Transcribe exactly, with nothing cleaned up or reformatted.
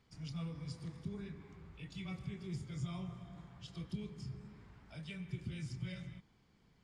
з міжнародної структури, який відкрито сказав, що тут агенти ФСБ